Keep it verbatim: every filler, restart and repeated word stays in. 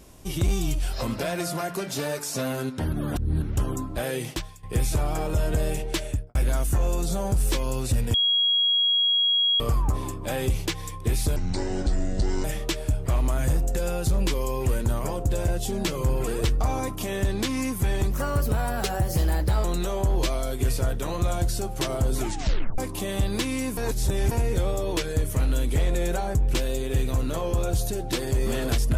He, I'm bad as Michael Jackson. Hey, it's a holiday. I got foes on foes in the hey, this a all my hit does on go, and I hope that you know it. I can't even close my eyes, and I don't know why. I guess I don't like surprises. I can't even stay away from the game that I play. They gon' know us today. Man, I